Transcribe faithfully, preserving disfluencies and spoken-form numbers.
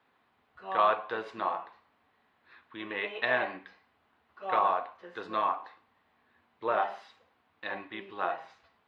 God, God does not. We may end. God does not. Bless and be blessed.